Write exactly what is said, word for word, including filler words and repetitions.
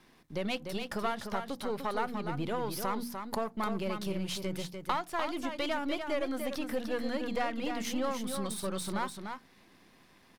Demek, Demek ki Kıvanç Tatlıtuğ falan gibi biri olsam korkmam, korkmam gerekirmiş dedi. Altaylı Cübbeli Ahmet'le aranızdaki kırgınlığı gidermeyi düşünüyor musunuz sorusuna